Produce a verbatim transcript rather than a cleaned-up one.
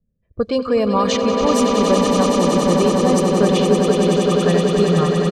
Potem ko je moški pozitiven na covid devetnajst kršil prvič karanteno,